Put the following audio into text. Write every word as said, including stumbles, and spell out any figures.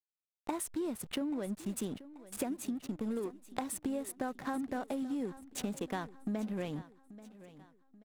S B S 中文集锦，详情请登录 s b s dot com dot a u 前斜杠 mentoring。